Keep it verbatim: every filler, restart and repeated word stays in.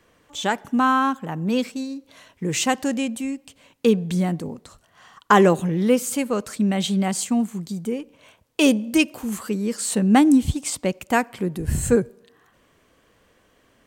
Jacquemart, la mairie, le château des Ducs et bien d'autres. Alors laissez votre imagination vous guider et découvrir ce magnifique spectacle de feu.